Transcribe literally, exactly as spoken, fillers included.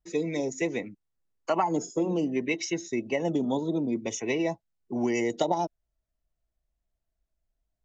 فيلم سيفن. طبعا الفيلم اللي بيكشف الجانب المظلم من البشريه، وطبعا